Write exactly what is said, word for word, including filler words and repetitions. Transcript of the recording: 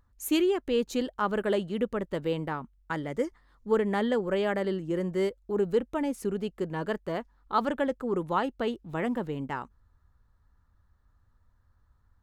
சிறிய பேச்சில் அவர்களை ஈடுபடுத்த வேண்டாம் அல்லது ஒரு நல்ல உரையாடலில் இருந்து ஒரு விற்பனை சுருதிக்கு நகர்த்த அவர்களுக்கு ஒரு வாய்ப்பை வழங்க வேண்டாம்.